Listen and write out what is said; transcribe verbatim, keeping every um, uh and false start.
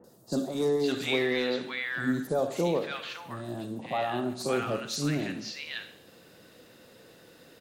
some areas, some areas where, where he fell short, he fell short and, quite honestly, and quite honestly had sinned.